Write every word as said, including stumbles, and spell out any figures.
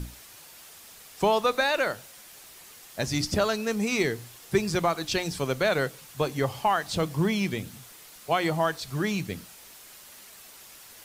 For the better. As he's telling them here, things are about to change for the better, but your hearts are grieving. Why are your hearts grieving?